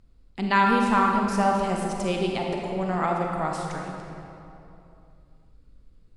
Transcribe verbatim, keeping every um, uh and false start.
And now he found himself hesitating at the corner of a cross street.